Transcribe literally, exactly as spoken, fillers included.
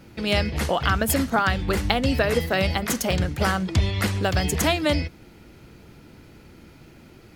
Premium or Amazon Prime with any Vodafone entertainment plan. Love entertainment.